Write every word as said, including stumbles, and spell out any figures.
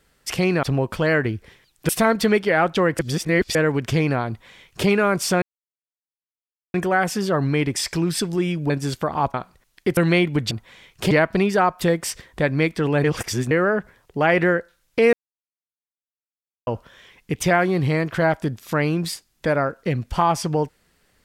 Canon to more clarity. It's time to make your outdoor experience better with Canon. Canon sunglasses are made exclusively with lenses for optics. They're made with Japanese optics that make their lenses clearer, lighter, and Italian handcrafted frames that are impossible